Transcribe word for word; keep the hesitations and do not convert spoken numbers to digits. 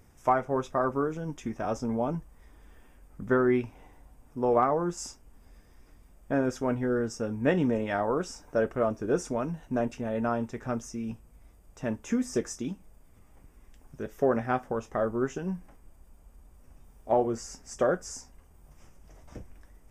five horsepower version, two thousand one. Very low hours. And this one here is uh, many, many hours that I put onto this one. nineteen ninety-nine Tecumseh ten two sixty. The four and a half horsepower version. Always starts.